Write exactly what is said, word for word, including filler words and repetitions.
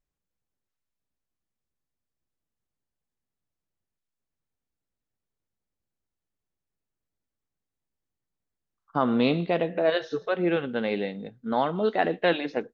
हाँ, main character as super hero तो नहीं लेंगे, नॉर्मल कैरेक्टर ले सकते